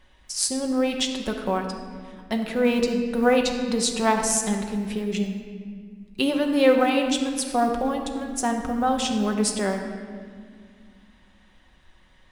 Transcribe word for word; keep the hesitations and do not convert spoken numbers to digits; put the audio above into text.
soon reached the court and created great distress and confusion. Even the arrangements for appointments and promotion were disturbed.